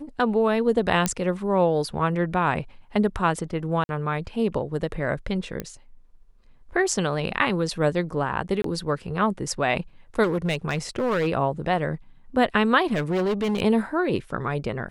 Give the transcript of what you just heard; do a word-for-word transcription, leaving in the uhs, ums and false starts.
A boy with a basket of rolls wandered by and deposited one on my table with a pair of pincers. Personally, I was rather glad that it was working out this way, for it would make my story all the better, but I might have really been in a hurry for my dinner.